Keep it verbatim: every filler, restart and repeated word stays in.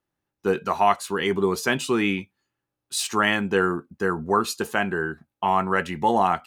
the the Hawks were able to essentially strand their their worst defender on Reggie Bullock